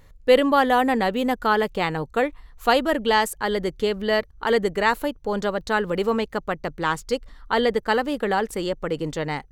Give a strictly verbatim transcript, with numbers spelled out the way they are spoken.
பெரும்பாலான நவீனகால கேனோக்கள் ஃபைபர்கிளாஸ் அல்லது கெவ்லர் அல்லது கிராஃபைட் போன்றவற்றால் வடிவமைக்கப்பட்ட பிளாஸ்டிக் அல்லது கலவைகளால் செய்யப்படுகின்றன.